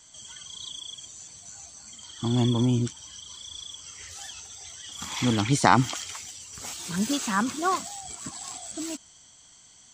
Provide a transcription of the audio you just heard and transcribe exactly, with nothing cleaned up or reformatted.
น้องแมนบ่มีนู่นหลังที่สามหลังที่สามพี่น้อง